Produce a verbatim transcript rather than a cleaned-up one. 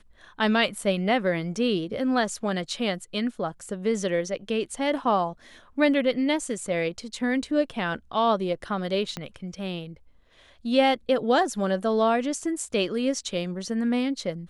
I might say never indeed, unless when a chance influx of visitors at Gateshead Hall rendered it necessary to turn to account all the accommodation it contained. Yet it was one of the largest and stateliest chambers in the mansion,